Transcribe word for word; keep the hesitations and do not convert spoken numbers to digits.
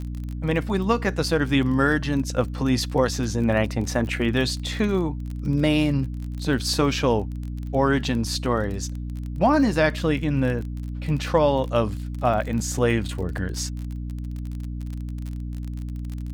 I mean, if we look at the sort of the emergence of police forces in the nineteenth century, there's two main sort of social origin stories. One is actually in the control of uh, enslaved workers.